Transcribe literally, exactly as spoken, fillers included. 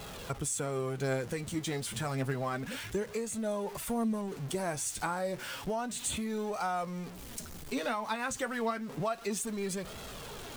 episode. Uh, thank you, James, for telling everyone. There is no formal guest. I want to, um, you know, I ask everyone, what is the music